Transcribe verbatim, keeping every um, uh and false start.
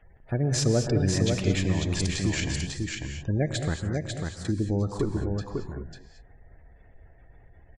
Having selected an educational institution, the next record, next record, suitable equipment.